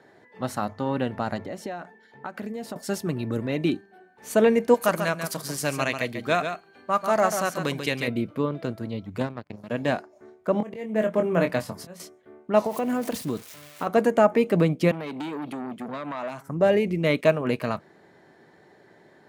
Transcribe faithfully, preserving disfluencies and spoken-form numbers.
Masato dan para jasya akhirnya sukses menghibur Medi. Selain itu karena kesuksesan mereka juga, maka rasa kebencian Medi pun tentunya juga makin mereda. Kemudian biarpun mereka sukses melakukan hal tersebut, akan tetapi kebencian Medi ujung-ujungnya malah kembali dinaikkan oleh kelak.